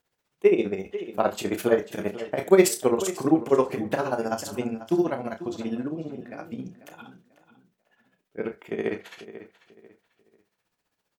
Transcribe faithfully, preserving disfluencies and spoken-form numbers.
deve farci riflettere. È questo lo scrupolo che dà alla sventura una così lunga vita, perché